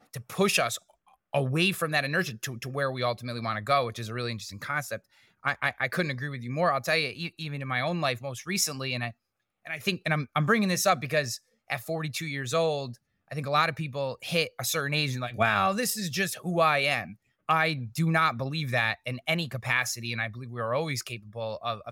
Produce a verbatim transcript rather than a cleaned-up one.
to push us away from that inertia to, to where we ultimately want to go, which is a really interesting concept. I, I, I couldn't agree with you more. I'll tell you, e- even in my own life most recently, and I and I think, and I'm I'm bringing this up because at forty-two years old, I think a lot of people hit a certain age and like, wow, this is just who I am. I do not believe that in any capacity, and I believe we are always capable of, of